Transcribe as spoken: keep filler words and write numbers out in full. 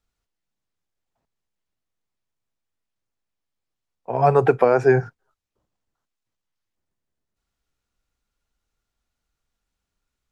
Oh, no te pases.